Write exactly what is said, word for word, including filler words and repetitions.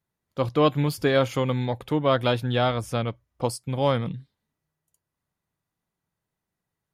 Doch dort musste er schon im Oktober gleichen Jahres seinen Posten räumen.